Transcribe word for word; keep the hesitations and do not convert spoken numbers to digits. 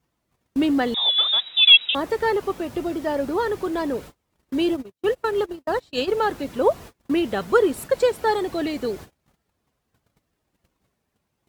మిమ్మల్ని పాతకాలపు పెట్టుబడిదారుడు అనుకున్నాను. మీరు మ్యూచువల్ ఫండ్ల మీద షేర్ మార్కెట్లో మీ డబ్బు రిస్క్ చేస్తారనుకోలేదు.